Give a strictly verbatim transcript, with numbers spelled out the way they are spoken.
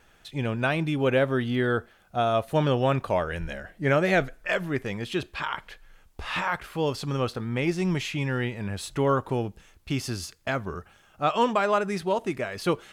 you know, ninety whatever year uh, Formula One car in there. You know, they have everything. It's just packed, packed full of some of the most amazing machinery and historical pieces ever, uh, owned by a lot of these wealthy guys. So